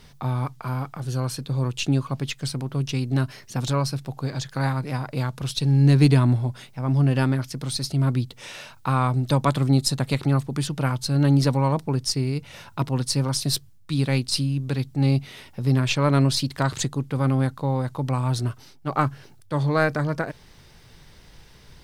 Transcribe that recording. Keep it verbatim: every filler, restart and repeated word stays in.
a, a, a vzala si toho ročního chlapečka sebou, toho Jadena, zavřela se v pokoji a řekla, já, já, já prostě nevydám ho, já vám ho nedám, já chci prostě s nima být. A ta opatrovnice, tak jak měla v popisu práce, na ní zavolala policii a policie vlastně spírající Britney vynášela na nosítkách přikurtovanou jako, jako blázna. No a tohle, tahle ta